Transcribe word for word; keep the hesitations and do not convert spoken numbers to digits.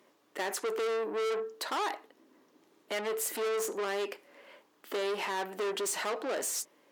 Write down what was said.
that's what they were taught. And it feels like they have, they're just helpless.